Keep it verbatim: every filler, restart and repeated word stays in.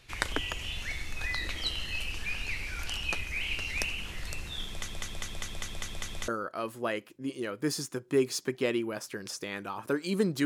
Of like, you know, this is the big spaghetti Western standoff. They're even doing